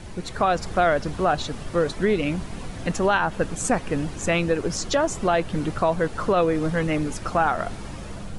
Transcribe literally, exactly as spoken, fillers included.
which caused Clara to blush at the first reading, and to laugh at the second, saying that it was just like him to call her Chloe when her name was Clara.